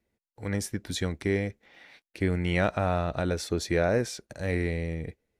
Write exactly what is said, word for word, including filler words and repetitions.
una institución que, que unía a, a las sociedades, eh,